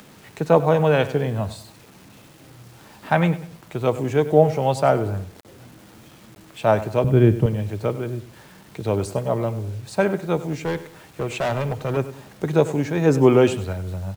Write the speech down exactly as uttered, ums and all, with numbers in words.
کتاب‌های ما در اختیار اینهاست. همین کتاب فروش‌های قم شما سر بزنید. شهر کتاب برید، دنیا کتاب برید، کتابستان قبلا بود. سری به کتاب فروش‌های یا شهرهای مختلف به کتاب فروش‌های حزب اللهیشون سر بزنن.